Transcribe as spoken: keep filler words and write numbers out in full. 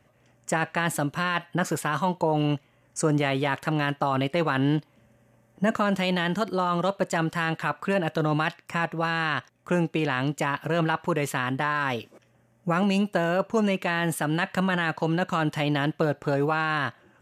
จากการสัมภาษณ์นักศึกษาฮ่องกงส่วนใหญ่อยากทำงานต่อในไต้หวันนครไทยนั้นทดลองรถประจำทางขับเคลื่อนอัตโนมัติคาดว่าครึ่งปีหลังจะเริ่มรับผู้โดยสารได้หวังหมิงเต๋อผู้อำนวยการสำนักคมนาคมนครไทยนั้นเปิดเผยว่า